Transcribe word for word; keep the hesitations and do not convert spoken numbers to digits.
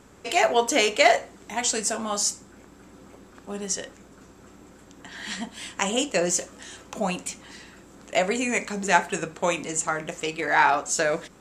Take it, we'll take it. Actually, it's almost, what is it? I hate those point. Everything that comes after the point is hard to figure out, so